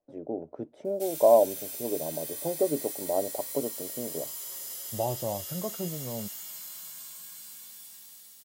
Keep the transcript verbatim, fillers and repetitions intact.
가지고 그 친구가 엄청 기억에 남아. 내 성격이 조금 많이 바꿔졌던 친구야. 맞아. 생각해 보면